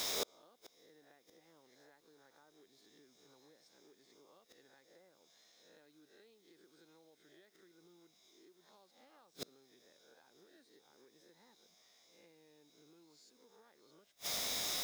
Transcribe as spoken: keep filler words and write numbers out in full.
up and then back down, exactly like I witnessed it do in the west. I witnessed it go up and back down. Now, you would think if it was a normal trajectory, the moon would, it would cause chaos if the moon did that. But I witnessed it. I witnessed it happen. And the moon was super bright. It was much